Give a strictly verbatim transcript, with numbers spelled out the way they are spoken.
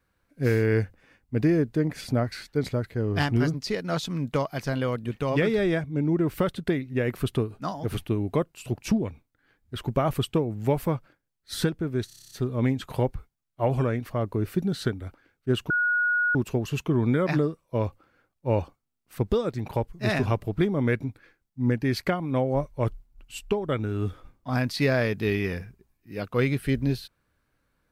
Øh, men det, den, slags, den slags kan jo ja, han snyde. Præsenterer den også som en do- altså han laver den jo dobbelt. Ja, ja, ja, men nu er det jo første del, jeg ikke forstod. Nå, okay. Jeg forstod jo godt strukturen. Jeg skulle bare forstå, hvorfor selvbevidsthed om ens krop afholder en fra at gå i fitnesscenter. Jeg skulle tro, så skulle du netop ja. ned og, og forbedre din krop, hvis ja, ja. du har problemer med den. Men det er skammen over at stå dernede. Og han siger, at øh, jeg går ikke i fitness,